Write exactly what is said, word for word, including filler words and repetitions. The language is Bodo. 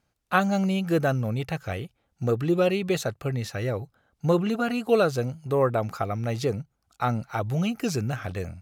आं आंनि गोदान न'नि थाखाय मोब्लिबारि बेसादफोरनि सायाव मोब्लिबारि गलाजों दर-दाम खालामनायजों आं आबुङै गोजोननो हादों।